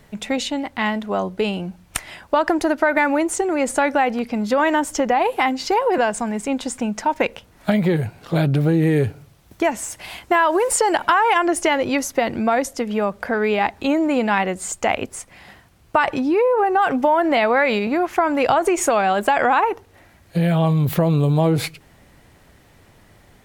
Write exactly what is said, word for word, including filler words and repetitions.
Nutrition and well-being. Welcome to the program, Winston. We are so glad you can join us today and share with us on this interesting topic. Thank you. Glad to be here. Yes. Now, Winston, I understand that you've spent most of your career in the United States, but you were not born there, were you? You were from the Aussie soil, is that right? Yeah, I'm from the most